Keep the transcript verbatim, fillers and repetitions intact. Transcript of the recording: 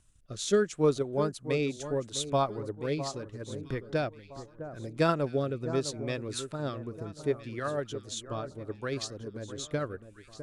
A search was at once made toward the spot where the bracelet had been picked up, and the gun of one of the missing men was found within fifty yards of the spot where the bracelet had been discovered.